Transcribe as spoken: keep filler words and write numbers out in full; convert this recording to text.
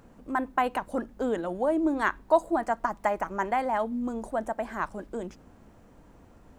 มันไปกับคนอื่นแล้วเว้ยมึงอ่ะก็ควรจะตัดใจจากมันได้แล้วมึงควรจะไปหาคนอื่น